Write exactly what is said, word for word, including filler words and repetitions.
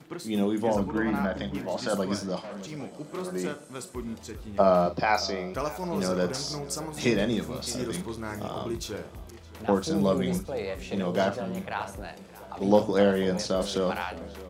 you know, we've all agreed, and I think we've all said, like, this is the hardest uh, passing, you know, that's hit any of us, I think. Um, Portson loving, you know, a guy from the local area and stuff, so